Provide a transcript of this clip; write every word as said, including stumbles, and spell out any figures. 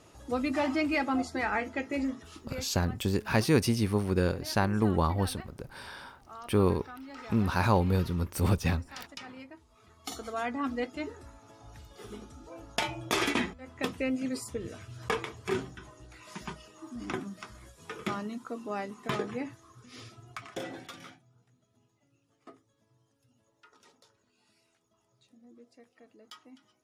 山，就是还是有起起伏伏的山路啊或什么的，就嗯还好我没有这么做这样。पानी को बॉयल तो आ गया। चलो भी चेक कर लेते हैं।